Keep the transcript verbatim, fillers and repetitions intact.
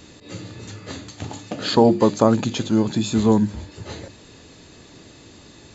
шоу пацанки четвертый сезон